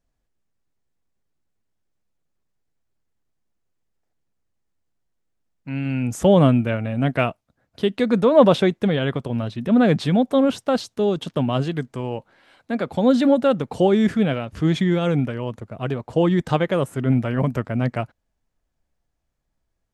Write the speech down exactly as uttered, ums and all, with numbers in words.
うん、そうなんだよね。なんか、結局どの場所行ってもやること同じ。でもなんか地元の人たちとちょっと混じると、なんかこの地元だとこういう風な風習があるんだよとか、あるいはこういう食べ方するんだよとか、なんか